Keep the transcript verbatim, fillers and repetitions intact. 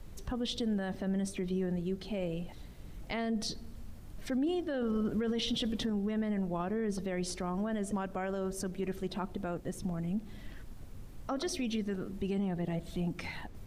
It's published in the Feminist Review in the U K. And for me, the relationship between women and water is a very strong one, as Maud Barlow so beautifully talked about this morning. I'll just read you the beginning of it, I think.